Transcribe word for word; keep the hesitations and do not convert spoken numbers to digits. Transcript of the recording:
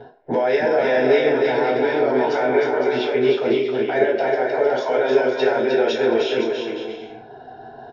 باید آینده متحول و مخرب را پیش‌بینی کنیم اگر تفکر خارج از جعبه داشته باشیم.